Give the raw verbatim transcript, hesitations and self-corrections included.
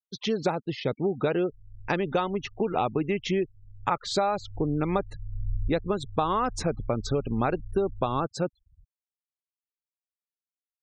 چھِ زٕ ہَتھ تہٕ شَتوُہ گرٕ اَمہِ گامٕچ کُل آبٲدی چھِ اکھ ساس کُننَمتھ یَتھ منٛز پانٛژھ ہَتھ پانٛژہٲٹھ مرد تہٕ پانٛژھ ہَتھ